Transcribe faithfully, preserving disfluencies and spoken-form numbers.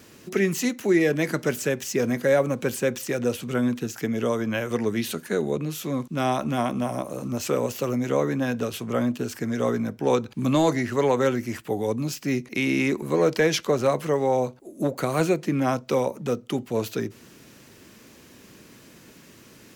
U principu je neka percepcija, neka javna percepcija da su braniteljske mirovine vrlo visoke u odnosu na, na, na, na sve ostale mirovine, da su braniteljske mirovine plod mnogih vrlo velikih pogodnosti i vrlo je teško zapravo ukazati na to da tu postoji